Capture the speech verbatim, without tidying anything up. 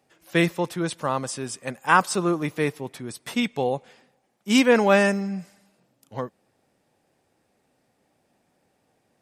faithful to his promises, and absolutely faithful to his people, even when, or